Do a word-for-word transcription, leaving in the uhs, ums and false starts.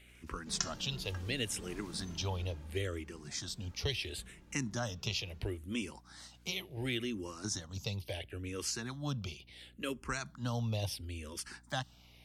per instructions, and minutes later was enjoying a very delicious, nutritious, and dietitian-approved meal. It really was everything Factor Meals said it would be. No prep, no mess meals. Fact